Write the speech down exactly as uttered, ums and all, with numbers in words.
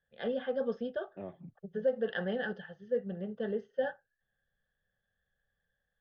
اي حاجه بسيطه اه. تحسسك بالامان او تحسسك بان انت لسه